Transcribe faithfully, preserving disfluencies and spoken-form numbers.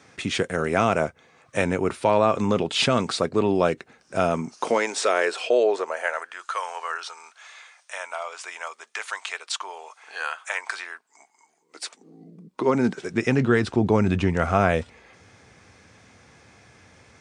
Piscia areata, and it would fall out in little chunks, like little like um, coin-size holes in my hair. And I would do comb-overs, and and I was the you know the different kid at school. Yeah. And because you're it's going into the end of grade school, going into junior high.